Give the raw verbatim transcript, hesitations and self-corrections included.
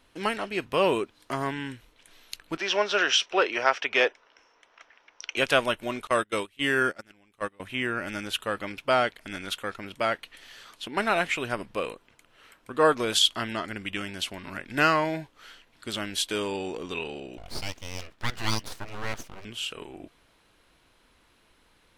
it might not be a boat. Um, with these ones that are split, you have to get, you have to have like one car go here, and then one car go here, and then this car comes back, and then this car comes back. So it might not actually have a boat. Regardless, I'm not going to be doing this one right now, because I'm still a little psyche and so...